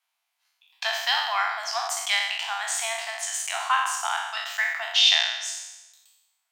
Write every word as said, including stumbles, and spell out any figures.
The Fillmore has once again become a San Francisco hotspot with frequent shows.